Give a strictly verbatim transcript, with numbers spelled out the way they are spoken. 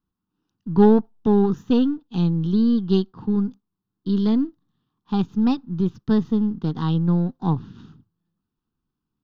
Goh Poh Seng and Lee Geck Hoon Ellen has met this person that I know of